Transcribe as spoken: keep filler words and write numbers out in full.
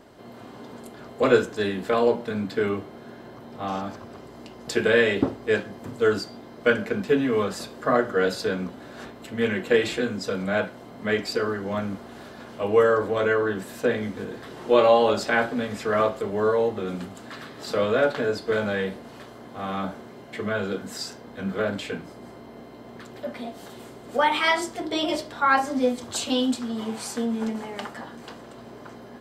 What has developed into uh, today, it, there's been continuous progress in communications, and that makes everyone aware of what everything, what all is happening throughout the world, and so that has been a uh, tremendous invention. Okay. What has the biggest positive change that you've seen in America?